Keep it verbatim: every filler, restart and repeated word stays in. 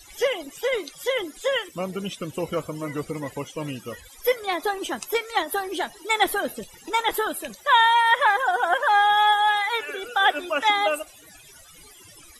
Sən, sən, sən, sən. Mən demişdim, çox yaxından götürmə, xoşlamayacaq. Silməyən soymuşam, silməyən soymuşam. Nənə söylsün, nənə söylsün. Ha ha ha ha, everybody dance.